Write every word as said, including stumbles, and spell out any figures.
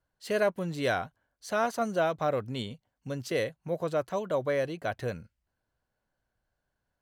चेरापुन्जीआ सा-सानजा भारतनि मोनसे मख'जाथाव दावबायारि गाथोन।